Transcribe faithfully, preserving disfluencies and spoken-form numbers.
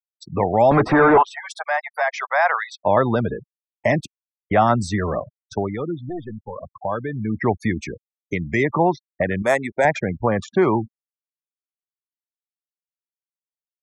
The raw materials used to manufacture batteries are limited. Enter Beyond Zero, Toyota's vision for a carbon-neutral future. In vehicles and in manufacturing plants too,